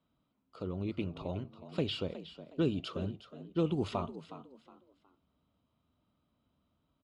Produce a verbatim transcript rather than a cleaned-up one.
可溶于丙酮、沸水、热乙醇、热氯仿。